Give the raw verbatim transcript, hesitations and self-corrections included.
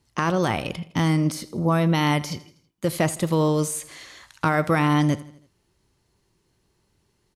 Adelaide. And WOMAD, the festivals, are a brand that